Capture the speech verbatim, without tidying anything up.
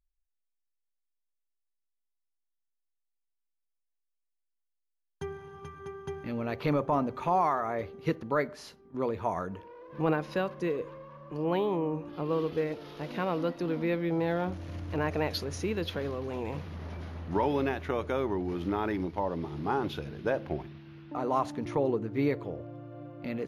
And when I came up on the car, I hit the brakes really hard. When I felt it lean a little bit, I kind of looked through the rearview mirror, and I can actually see the trailer leaning. Rolling that truck over was not even part of my mindset at that point. I lost control of the vehicle, and it